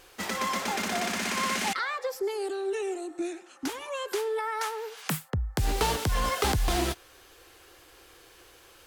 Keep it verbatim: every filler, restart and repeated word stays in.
I just need a little bit more of your love.